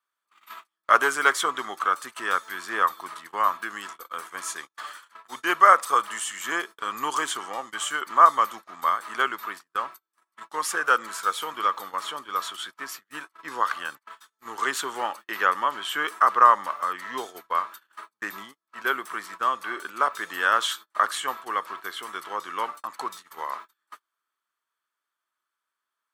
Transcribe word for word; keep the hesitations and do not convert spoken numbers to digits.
à des élections démocratiques et apaisées en Côte d'Ivoire en deux mille vingt-cinq. Pour débattre du sujet, nous recevons M. Mahamadou Kouma. Il est le président du conseil d'administration de la Convention de la société civile ivoirienne. Nous recevons également M. Abraham Yoroba Beni. Il est le président de l'A P D H, Action pour la protection des droits de l'homme en Côte d'Ivoire.